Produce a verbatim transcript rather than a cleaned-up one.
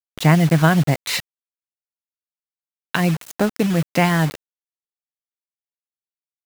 Janet Ivanovich. I'd spoken with Dad.